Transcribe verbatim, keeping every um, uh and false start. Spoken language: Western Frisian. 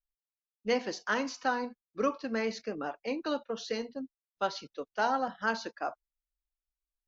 Neffens Einstein brûkte minsken mar inkelde prosinten fan syn totale harsekap.